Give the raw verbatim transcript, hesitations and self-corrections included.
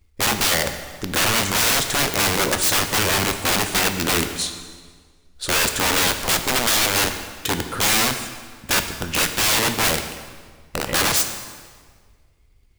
In that, the gun is raised to an angle of something under forty-five degrees, so as to allow proper alignment to the craft that the projectile will break. And